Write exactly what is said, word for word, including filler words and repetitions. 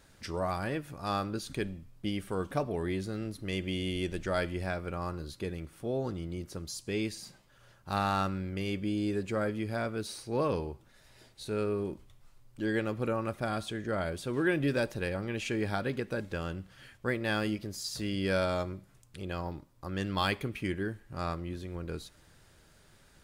drive. Um, this could be for a couple reasons. Maybe the drive you have it on is getting full and you need some space. Um, maybe the drive you have is slow, so you're gonna put it on a faster drive. So we're gonna do that today. I'm gonna show you how to get that done. Right now you can see um, you know, I'm in my computer um, using Windows